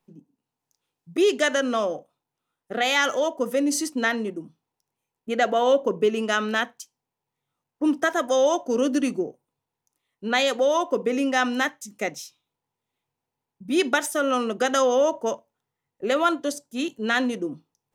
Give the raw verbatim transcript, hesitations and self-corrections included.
bi gadanowo Real o ko Vinicius nanni ɗum, ɗiɗaɓo o ko Bellingham natti, ɗum tataɓo o ko Rodrigo, nayeɓo o ko Bellingham natti kadi. Bi Barcelona gaɗawo o ko Lewandowski nanni ɗum.